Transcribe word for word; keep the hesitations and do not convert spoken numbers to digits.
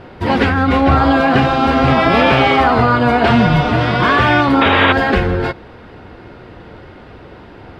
'Cause I'm a wanderer, yeah, a wanderer.